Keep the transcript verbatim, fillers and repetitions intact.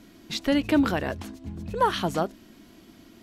اشتري كم غرض. لاحظت